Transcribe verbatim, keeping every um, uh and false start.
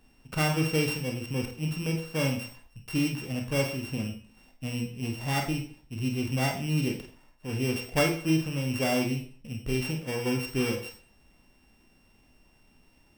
The conversation of his most intimate friends fatigues and oppresses him, and he is happy that he does not need it, for he is quite free from anxiety, impatient, or low spirits.